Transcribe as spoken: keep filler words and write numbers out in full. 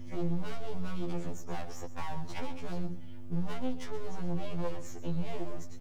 through many, many different steps and taken many tools and levers used